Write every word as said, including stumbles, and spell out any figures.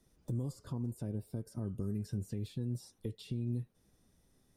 The most common side effects are burning sensations, itching,